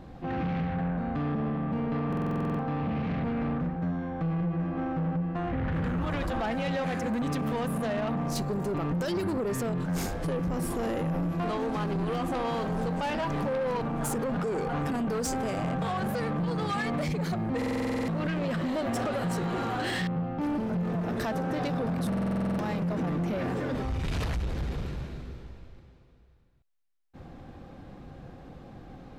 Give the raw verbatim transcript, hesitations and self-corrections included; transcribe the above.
눈물을 좀 많이 흘려가지고 눈이 좀 부었어요. 지금도 막 떨리고 그래서 슬펐어요. 너무 많이 울어서 눈도 빨갛고 すごく感動して 아 슬프도 화이트가 울음이 한 번 쳐가지고 가족들이 보기 좋아할 것 같아요.